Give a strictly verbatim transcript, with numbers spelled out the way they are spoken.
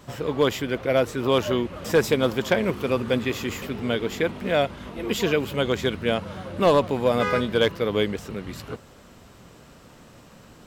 Ogłosił deklarację, złożył sesję nadzwyczajną, która odbędzie się siódmego sierpnia i myślę, że ósmego sierpnia nowo powołana pani dyrektor obejmie stanowisko.